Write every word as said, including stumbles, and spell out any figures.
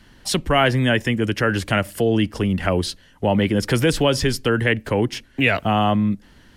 Surprising that I think that the Chargers kind of fully cleaned house while making this, because this was his third head coach. Yeah. Um,